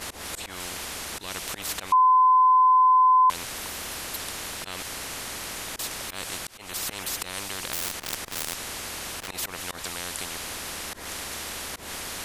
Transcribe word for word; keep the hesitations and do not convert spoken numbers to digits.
few, a lot of brainstem and um, uh, in the same standard as any sort of North American